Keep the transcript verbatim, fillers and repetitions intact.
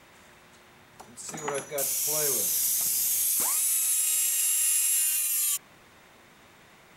Let's see what I've got to play with.